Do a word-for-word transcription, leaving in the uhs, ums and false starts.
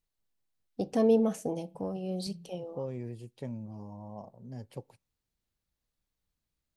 痛みますね、こういう事件は。こういう事件がね、ちょく